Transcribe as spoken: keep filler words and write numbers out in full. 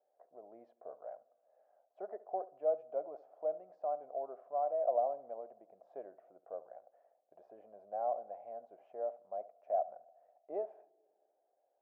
release program. Circuit Court Judge Douglas Fleming signed an order Friday allowing Miller to be considered for the program. The decision is now in the hands of Sheriff Mike Chapman. If